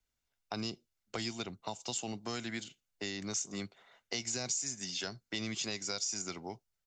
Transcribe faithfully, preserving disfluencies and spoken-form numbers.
Hani bayılırım. Hafta sonu böyle bir e, nasıl diyeyim egzersiz diyeceğim. Benim için egzersizdir bu.